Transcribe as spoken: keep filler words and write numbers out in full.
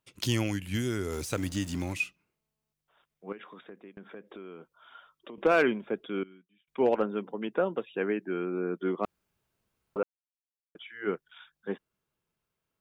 qui ont eu lieu euh, samedi et dimanche. Oui, je crois que c'était une fête euh, totale, une fête euh, du sport dans un premier temps, parce qu'il y avait de, de grands là-dessus. Euh,